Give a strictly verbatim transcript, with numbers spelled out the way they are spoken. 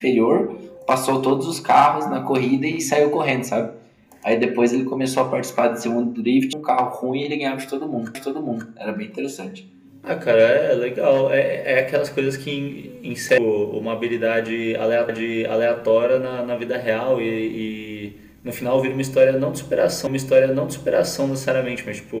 inferior, passou todos os carros na corrida e saiu correndo, sabe? Aí depois ele começou a participar desse mundo drift, um carro ruim e ele ganhava de todo mundo, de todo mundo. Era bem interessante. Ah, cara, é legal. É, é aquelas coisas que inserem uma habilidade aleatória na, na vida real e, e no final vira uma história não de superação, uma história não de superação necessariamente, mas tipo,